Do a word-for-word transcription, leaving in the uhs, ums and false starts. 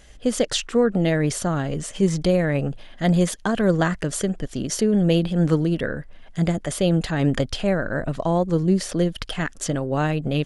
His extraordinary size, his daring, and his utter lack of sympathy soon made him the leader, and at the same time the terror of all the loose-lived cats in a wide neighborhood.